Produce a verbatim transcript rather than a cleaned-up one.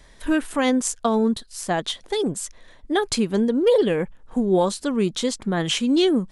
her friends owned such things, not even the miller, who was the richest man she knew,